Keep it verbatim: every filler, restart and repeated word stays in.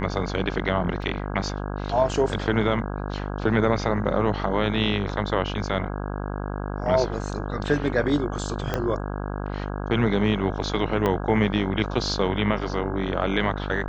مثلا صعيدي في الجامعه الامريكيه مثلا. اه شفت. الفيلم ده الفيلم ده مثلا بقاله حوالي خمسة وعشرين سنه اه مثلا. بس كان فيلم جميل وقصته حلوة. فيلم جميل وقصته حلوه وكوميدي وليه قصه وليه مغزى ويعلمك حاجات